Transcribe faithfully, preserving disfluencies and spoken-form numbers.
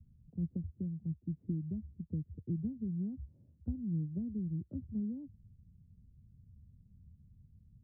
consortium constitué d'architectes et d'ingénieurs, parmi eux Valérie Hofmeier,